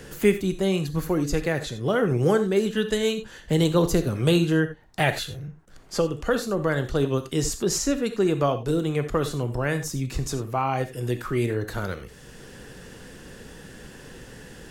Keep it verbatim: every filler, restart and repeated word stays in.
fifty things before you take action. Learn one major thing and then go take a major action. So the personal branding playbook is specifically about building your personal brand so you can survive in the creator economy.